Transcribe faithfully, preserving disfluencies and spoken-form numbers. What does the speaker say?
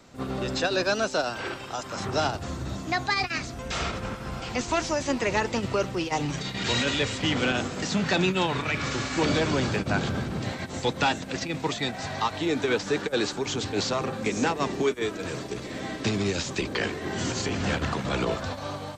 Y echarle ganas a, hasta sudar. No paras. Esfuerzo es entregarte en cuerpo y alma. Ponerle fibra es un camino recto. Volverlo a intentar. Total, al cien por ciento. Aquí en T V Azteca el esfuerzo es pensar que nada puede detenerte. T V Azteca, señal con valor.